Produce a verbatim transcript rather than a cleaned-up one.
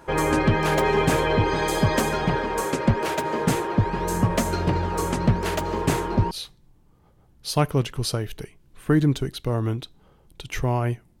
Psychological safety, freedom to experiment, to try,